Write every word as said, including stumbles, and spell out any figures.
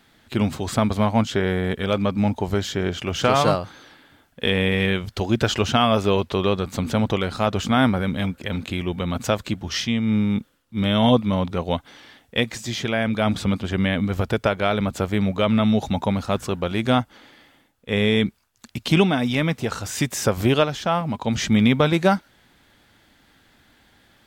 כאילו מפורסם בזמן האחרון שאלעד מדמון כובש שלושה. שלושה. תוריד את השלושה הזה, או לא יודע, תצמצם אותו לאחד או שניים, הם, הם, הם כאילו במצב כיבושים מאוד מאוד גרוע. אקס ג'י שלהם גם, זאת אומרת, שמבטא את ההגעה למצבים, הוא גם נמוך, מקום אחד עשרה בליגה. היא כאילו מאיימת יחסית סביר על השאר, מקום שמיני בליגה.